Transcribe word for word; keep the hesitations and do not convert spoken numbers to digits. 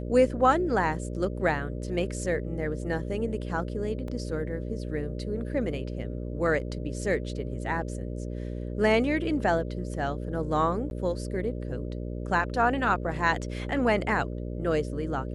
With one last look round to make certain there was nothing in the calculated disorder of his room to incriminate him, were it to be searched in his absence, Lanyard enveloped himself in a long, full-skirted coat, clapped on an opera hat, and went out, noisily locking